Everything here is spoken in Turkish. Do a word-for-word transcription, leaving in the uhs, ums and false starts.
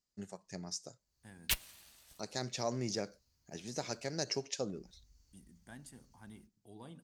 En ufak temasta. Evet. Hakem çalmayacak. Yani bizde hakemler çok çalıyorlar. Bence hani olayın